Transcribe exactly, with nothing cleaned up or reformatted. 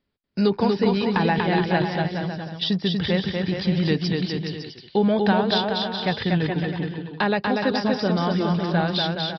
Nos conseillers à la réalisation, Judith Bresse et Kivy Leduc. Au montage, Catherine Legault. À la conception sonore et au mixage,